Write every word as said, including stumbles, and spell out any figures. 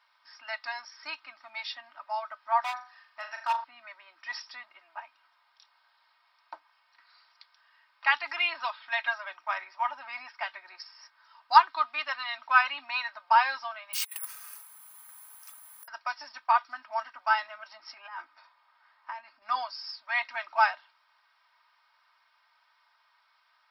letters seek information about a product that the company may be interested in buying. Categories of letters of inquiries. What are the various categories? One could be that an inquiry made at the buyer's own initiative. The purchase department wanted to buy an emergency lamp and it knows where to inquire.